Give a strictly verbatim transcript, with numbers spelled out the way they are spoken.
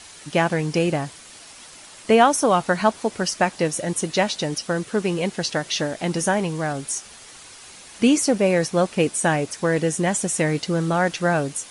gathering data. They also offer helpful perspectives and suggestions for improving infrastructure and designing roads. These surveyors locate sites where it is necessary to enlarge roads,